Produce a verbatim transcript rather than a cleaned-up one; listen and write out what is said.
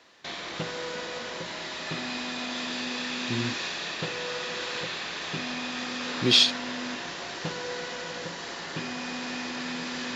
إمم. مش